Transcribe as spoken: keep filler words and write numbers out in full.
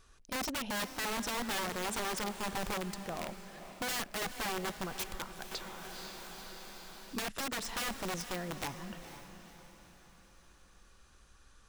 Into the headphones or holidays I was often compelled to go, not therefore with much profit. My father's health was very bad.